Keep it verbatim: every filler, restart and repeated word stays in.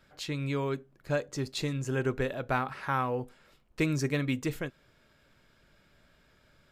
Touching your collective chins a little bit about how things are going to be different.